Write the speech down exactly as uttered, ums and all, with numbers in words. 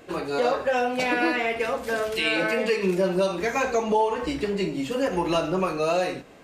Mọi người chốt đơn nha, chốt đơn. Chỉ chương trình thường thường các combo nó chỉ chương trình chỉ xuất hiện một lần thôi mọi người.